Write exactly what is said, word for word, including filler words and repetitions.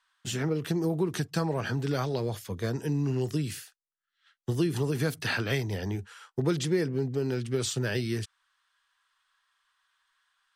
أقول لك التمرة الحمد لله الله وفق يعني إنه نظيف نظيف نظيف يفتح العين يعني. وبالجبيل من الجبال الصناعية